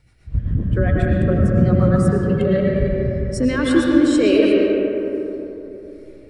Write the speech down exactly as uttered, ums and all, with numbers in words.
Direction towards me, I'm honest with you, Jay. So now she's going to shave.